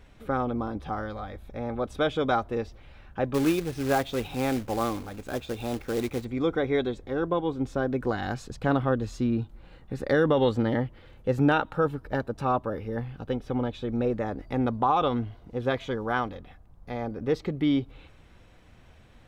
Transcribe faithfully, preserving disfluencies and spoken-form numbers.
found in my entire life. And what's special about this, I believe this is actually hand blown, like it's actually hand created, because if you look right here, there's air bubbles inside the glass. It's kind of hard to see. There's air bubbles in there. It's not perfect at the top right here. I think someone actually made that, and the bottom is actually rounded. And this could be